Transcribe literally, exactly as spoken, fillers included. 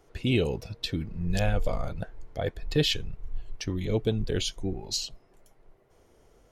appealed to Navon by petition to reopen their schools.